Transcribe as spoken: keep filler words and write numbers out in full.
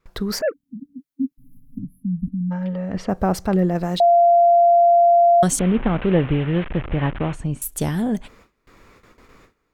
Tout ça, ça passe par le lavage. Mentionné tantôt le virus respiratoire syncytial.